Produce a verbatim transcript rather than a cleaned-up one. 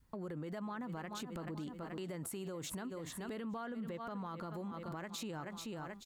ஒரு மிதமான வறட்சி பகுதி. இதன் சீதோஷ்ணம் பெரும்பாலும் வெப்பமாகவும் வறட்சி